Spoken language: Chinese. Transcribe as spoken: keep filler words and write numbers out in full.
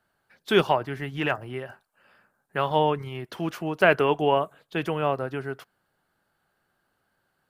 最好就是一两页，然后你突出在德国最重要的就是